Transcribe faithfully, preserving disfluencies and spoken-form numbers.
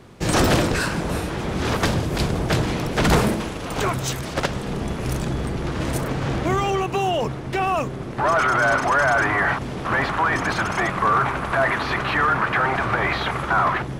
Gotcha! We're all aboard! Go! Roger that, we're out of here. Faceplate, this is Big Bird. Package secured, returning to base. Out.